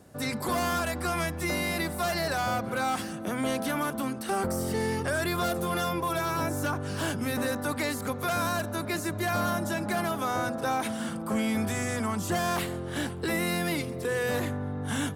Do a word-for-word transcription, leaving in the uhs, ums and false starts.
Il cuore come ti rifai le labbra e mi hai chiamato un taxi, è arrivata un'ambulanza, mi hai detto che hai scoperto che si piange anche a novanta, quindi non c'è limite,